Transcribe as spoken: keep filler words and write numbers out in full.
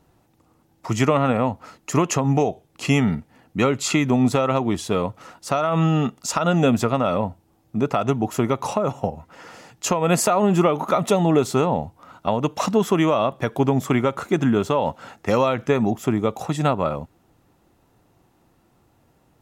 부지런하네요. 주로 전복, 김, 멸치 농사를 하고 있어요. 사람 사는 냄새가 나요. 근데 다들 목소리가 커요. 처음에는 싸우는 줄 알고 깜짝 놀랐어요. 아마도 파도 소리와 백고동 소리가 크게 들려서 대화할 때 목소리가 커지나 봐요.